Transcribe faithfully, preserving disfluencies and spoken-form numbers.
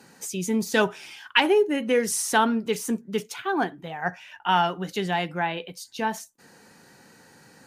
season. So I think that there's some, there's some, there's talent there uh, with Josiah Gray. It's just,